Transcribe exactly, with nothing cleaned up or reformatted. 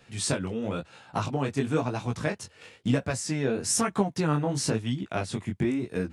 du salon. Euh, Armand est éleveur à la retraite. Il a passé euh, cinquante et un ans de sa vie à s'occuper euh,